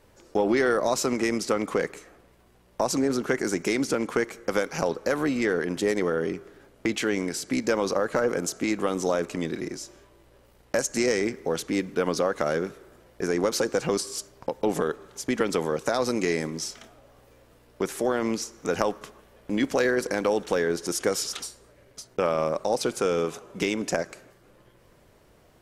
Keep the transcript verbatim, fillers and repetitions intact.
Well, we are Awesome Games Done Quick. Awesome Games Done Quick is a Games Done Quick event held every year in January, featuring Speed Demos Archive and Speed Runs Live communities. S D A, or Speed Demos Archive, is a website that hosts over, speedruns over a thousand games, with forums that help new players and old players discuss uh, all sorts of game tech